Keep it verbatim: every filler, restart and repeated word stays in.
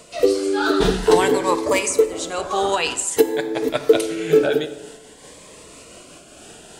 I want to go to a place where there's no boys. I mean